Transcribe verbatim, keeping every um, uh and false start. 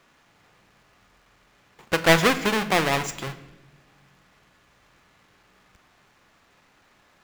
покажи фильм полански.